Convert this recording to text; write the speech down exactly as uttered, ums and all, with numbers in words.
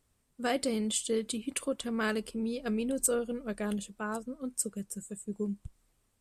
Weiterhin stellt die hydrothermale Chemie Aminosäuren, organische Basen und Zucker zur Verfügung.